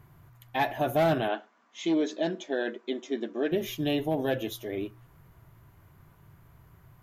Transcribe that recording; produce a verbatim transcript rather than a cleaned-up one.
At Havana, she was entered into the British Naval Registry.